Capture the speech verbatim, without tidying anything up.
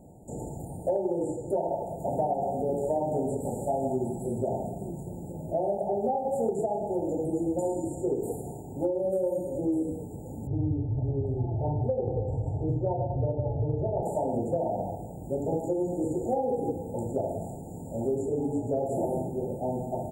always thought about their problems and how we resolve. And I like, for example, in the United States, where the, the, the complaint is not that they cannot find a job, the complaint is the quality of jobs. And they say these jobs are on